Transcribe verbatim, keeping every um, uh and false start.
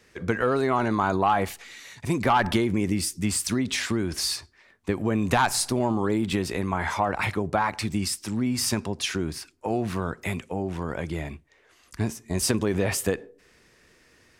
But early on in my life, I think God gave me these, these three truths that when that storm rages in my heart, I go back to these three simple truths over and over again. And simply this, that